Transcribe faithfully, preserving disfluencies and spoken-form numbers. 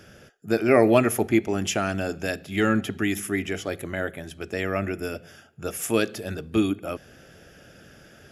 there are wonderful people in China that yearn to breathe free just like Americans, but they are under the, the foot and the boot of